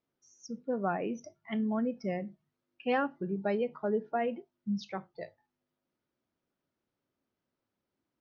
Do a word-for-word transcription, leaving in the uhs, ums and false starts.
supervised and monitored carefully by a qualified instructor.